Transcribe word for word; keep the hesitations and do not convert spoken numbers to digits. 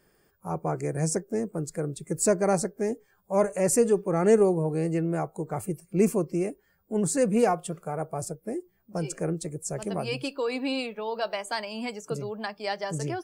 आप आके रह सकते हैं, पंचकर्म चिकित्सा करा सकते हैं और ऐसे जो पुराने रोग हो गए हैं जिनमें आपको काफ़ी तकलीफ होती है उनसे भी आप छुटकारा पा सकते हैं पंचकर्म चिकित्सा के माध्यम से। ये कि कोई भी रोग अब ऐसा नहीं है जिसको दूर ना किया जा सके।